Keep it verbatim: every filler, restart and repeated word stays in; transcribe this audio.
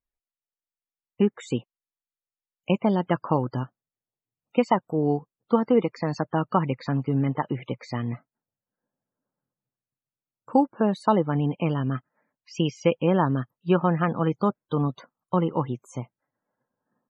yksi. Etelä-Dakota. Kesäkuu tuhatyhdeksänsataakahdeksankymmentäyhdeksän. Cooper Sullivanin elämä, siis se elämä, johon hän oli tottunut, oli ohitse.